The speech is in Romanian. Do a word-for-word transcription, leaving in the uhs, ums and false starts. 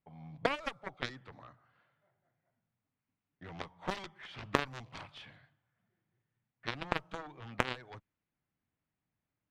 Bă, pocăită, mă! Eu mă culc și dorm în pace. Că numai tu îmi dai o